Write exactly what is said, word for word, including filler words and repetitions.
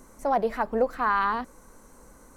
สวัสดีค่ะคุณลูกค้า